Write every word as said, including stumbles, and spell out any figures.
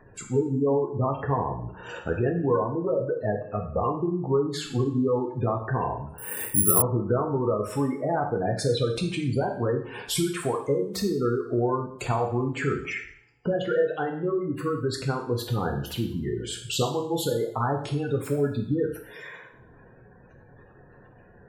radio dot com. Again, we're on the web at abounding grace radio dot com. You can also download our free app and access our teachings that way. Search for Ed Taylor or Calvary Church. Pastor Ed, I know you've heard this countless times through the years. Someone will say, I can't afford to give.